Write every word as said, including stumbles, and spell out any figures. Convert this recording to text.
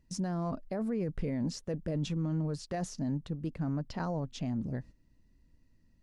It is now every appearance that Benjamin was destined to become a tallow chandler.